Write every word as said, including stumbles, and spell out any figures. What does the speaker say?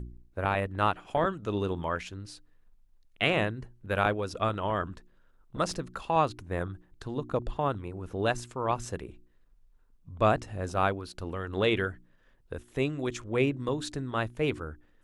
that I had not harmed the little Martians, and that I was unarmed, must have caused them to look upon me with less ferocity. But, as I was to learn later, the thing which weighed most in my favor